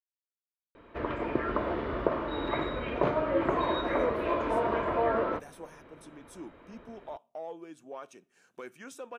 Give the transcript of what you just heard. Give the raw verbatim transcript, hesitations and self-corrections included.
That's what happened to me too. People are always watching. But if you're somebody